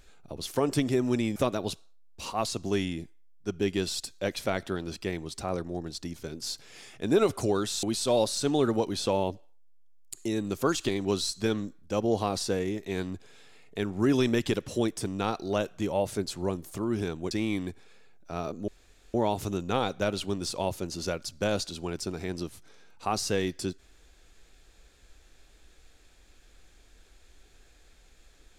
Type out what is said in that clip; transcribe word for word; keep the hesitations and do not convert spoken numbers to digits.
I was fronting him when he thought that was possibly the biggest X factor in this game was Tyler Moorman's defense. And then, of course, we saw similar to what we saw in the first game was them double Hasay and and really make it a point to not let the offense run through him. We've seen uh, more, more often than not, that is when this offense is at its best, is when it's in the hands of Hasay to